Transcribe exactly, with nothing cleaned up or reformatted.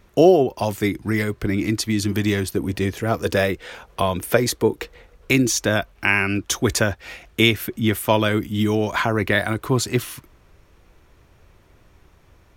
all of the reopening interviews and videos that we do throughout the day on Facebook, Insta and Twitter if you follow your Harrogate. And of course, if